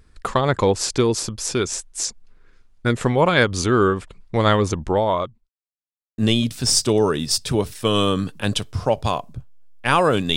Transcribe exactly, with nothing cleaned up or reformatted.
chronicle still subsists. And from what I observed when I was abroad, need for stories to affirm and to prop up our own need